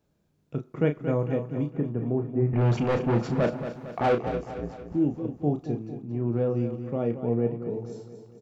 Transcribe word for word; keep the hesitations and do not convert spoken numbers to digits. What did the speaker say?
A crackdown had weakened the most dangerous networks, but I S has proved a potent new rallying cry for radicals.